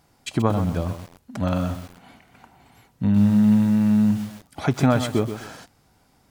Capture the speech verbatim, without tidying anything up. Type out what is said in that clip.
시기 바랍니다. 네. 음, 화이팅 하시고요.